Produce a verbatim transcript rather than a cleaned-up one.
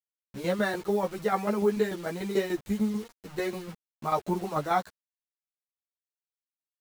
Ni men ko bi jam wona winde manini tin deng ma kurgu magak